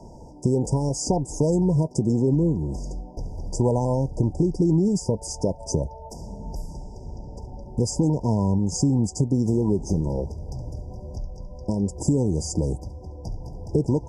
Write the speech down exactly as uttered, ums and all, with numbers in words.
the entire subframe had to be removed to allow a completely new substructure. The swing arm seems to be the original, and curiously, it looks